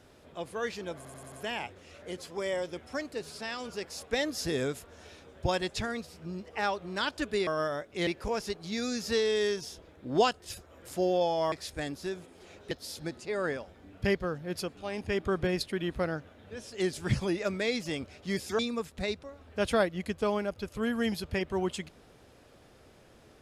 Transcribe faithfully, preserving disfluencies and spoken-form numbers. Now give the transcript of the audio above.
a version of that. It's where the printer sounds expensive, but it turns out not to be because it uses what for expensive? It's material. Paper. It's a plain paper-based three D printer. This is really amazing. You throw a ream of paper? That's right. You could throw in up to three reams of paper, which you